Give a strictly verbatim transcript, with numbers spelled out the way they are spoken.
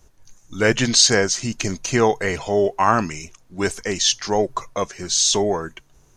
Legend says he can kill a whole army with a stroke of his sword.